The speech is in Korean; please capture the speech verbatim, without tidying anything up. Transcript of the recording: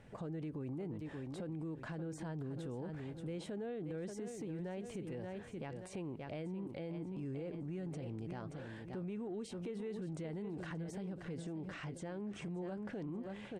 거느리고 있는 전국 간호사 노조 내셔널 너스스 유나이티드 약칭 엔 엔 유의 위원장입니다. 또 미국 오십 개 주에 존재하는 간호사 협회 중 가장 규모가 큰